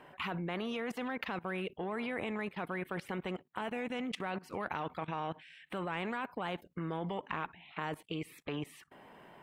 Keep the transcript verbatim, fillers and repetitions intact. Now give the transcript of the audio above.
have many years in recovery, or you're in recovery for something other than drugs or alcohol, the Lionrock Life mobile app has a space